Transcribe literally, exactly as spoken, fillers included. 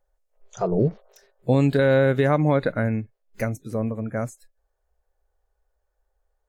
Hallo. Und äh, wir haben heute einen ganz besonderen Gast.